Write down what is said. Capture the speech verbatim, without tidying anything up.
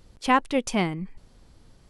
Chapter ten.